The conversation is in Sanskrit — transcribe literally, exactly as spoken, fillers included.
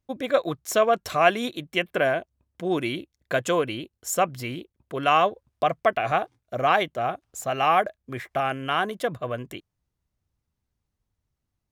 कौपिकउत्सवथाली इत्यत्र पूरी, कचोरी, सब्जी, पुलाव्, पर्पटः, राय्ता, सलाड्, मिष्टान्नानि च भवन्ति।